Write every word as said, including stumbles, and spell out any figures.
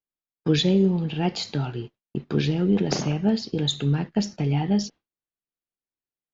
Poseu-hi un raig d'oli i poseu-hi les cebes i les tomàquets tallades en rodanxes.